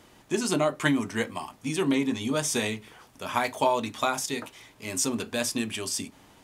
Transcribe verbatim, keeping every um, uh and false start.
This is an Art Primo drip mop. These are made in the U S A with a high quality plastic and some of the best nibs you'll see.